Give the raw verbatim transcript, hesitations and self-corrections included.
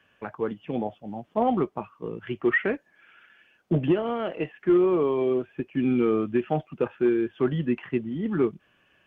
la coalition dans son ensemble, par euh, ricochet, ou bien est-ce que euh, c'est une défense tout à fait solide et crédible